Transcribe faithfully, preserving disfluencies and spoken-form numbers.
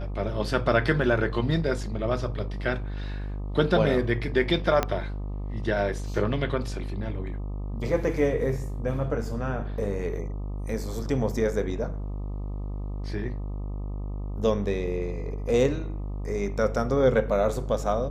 Para, o sea, ¿para qué me la recomiendas si me la vas a platicar? Cuéntame Bueno, de qué, de qué trata. Y ya, es, pero no me cuentes el final, obvio. fíjate que es de una persona eh, en sus últimos días de vida, Sí, donde él, eh, tratando de reparar su pasado,